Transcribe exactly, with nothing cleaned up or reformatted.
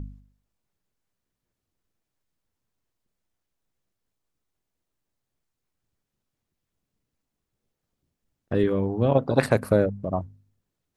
ايوه، وهو تاريخها كفايه بصراحه.